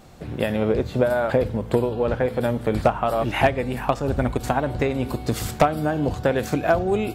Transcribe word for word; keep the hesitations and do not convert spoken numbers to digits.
يعني ما بقتش بقى خايف من الطرق ولا خايف انام في الصحراء. الحاجه دي حصلت انا كنت في عالم تاني، كنت في تايم لاين مختلف. في الاول